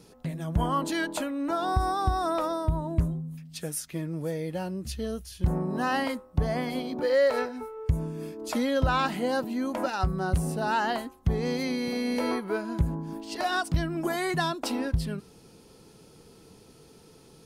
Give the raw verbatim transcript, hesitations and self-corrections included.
And I want you to know, just can't wait until tonight, baby, till I have you by my side, baby. Just can't wait until tonight.